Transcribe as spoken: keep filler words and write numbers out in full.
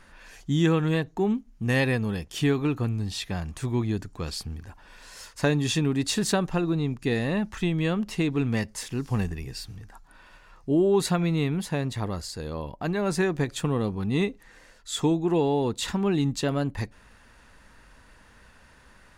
이현우의 꿈, 넬의 노래, 기억을 걷는 시간 두 곡 이어 듣고 왔습니다. 사연 주신 우리 칠삼팔구 님께 프리미엄 테이블 매트를 보내드리겠습니다. 오오삼이 님 사연 잘 왔어요. 안녕하세요, 백촌오라버니. 속으로 참을 인자만 백